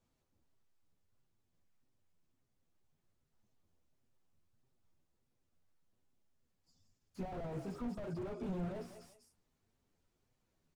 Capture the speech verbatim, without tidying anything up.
Claro, a veces compartir opiniones